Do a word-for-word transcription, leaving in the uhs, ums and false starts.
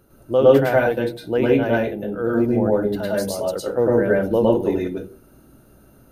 Low-trafficked, late-night and early morning time slots are programmed locally with